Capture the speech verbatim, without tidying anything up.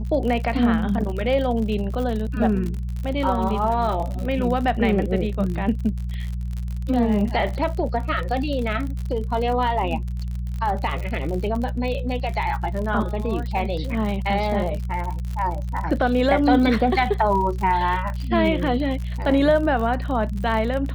ปลูกในกระถางอะค่ะหนูไม่ได้ลงดินก็เลยรู้แบบไม่ได้ลงดินไม่รู้ว่าแบบไหนมันจะดีกว่ากันใช่แต่ถ้าปลูกกระถางก็ดีนะคือเขาเรียกว่าอะไรอ่ะเออสารอาหารมันจะก็ไม่ไม่กระจายออกไปข้างนอกมันก็จะอยู่แค่ในนี้ใช่ค่ะใช่ใช่ใช่ใช่คือตอนนี้เริ่มต้นมันก็จะโตช้าใช่ค่ะใช่ตอนนี้เริ่มแบบว่าถอดใจเริ่ม